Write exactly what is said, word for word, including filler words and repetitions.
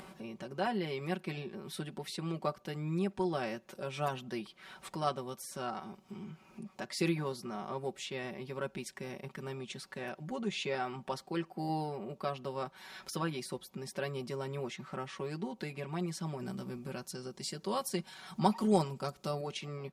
и так далее. И Меркель, судя по всему, как-то не пылает жаждой вкладываться так серьезно в общее европейское экономическое будущее, поскольку у каждого в своей собственной стране дела не очень хорошо идут, и Германии самой надо выбираться из этой ситуации. Макрон как-то очень